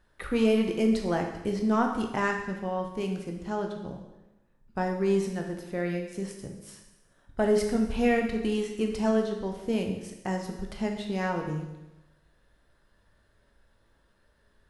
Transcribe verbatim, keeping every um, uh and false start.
Created intellect is not the act of all things intelligible, by reason of its very existence, but is compared to these intelligible things as a potentiality.